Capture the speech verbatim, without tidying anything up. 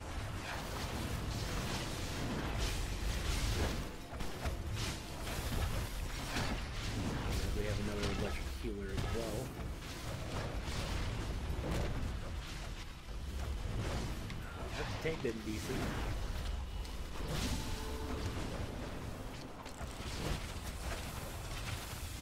We have another electric healer as well. That tank did decent.